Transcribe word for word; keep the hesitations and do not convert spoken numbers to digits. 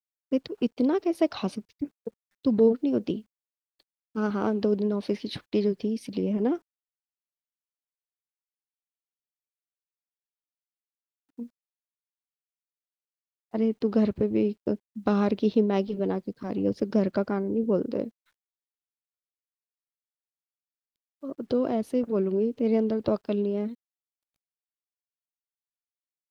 "बे तू इतना कैसे खा सकती है? तू बोर नहीं होती?" हाँ हाँ, दो दिन ऑफिस की छुट्टी जो थी इसलिए, है ना। अरे तू घर पे भी एक बाहर की ही मैगी बना के खा रही है, उसे घर का खाना नहीं बोलते। तो तो ऐसे ही बोलूंगी, तेरे अंदर तो अक्ल नहीं है।